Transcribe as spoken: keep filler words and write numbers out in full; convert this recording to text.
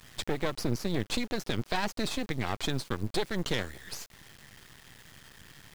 to pick up and see your cheapest and fastest shipping options from different carriers.